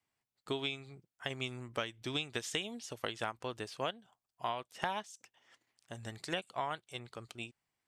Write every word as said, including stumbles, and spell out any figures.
going, I mean, by doing the same. So for example, this one, all task, and then click on incomplete.